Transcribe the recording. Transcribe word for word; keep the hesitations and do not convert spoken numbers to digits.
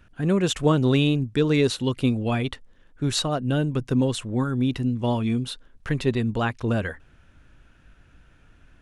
I noticed one lean, bilious-looking wight who sought none but the most worm-eaten volumes printed in black letter.